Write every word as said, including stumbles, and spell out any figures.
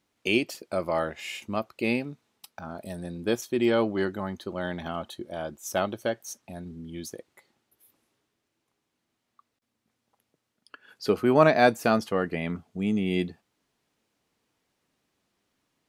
eight of our Shmup game, uh, and in this video we're going to learn how to add sound effects and music. So if we want to add sounds to our game, we need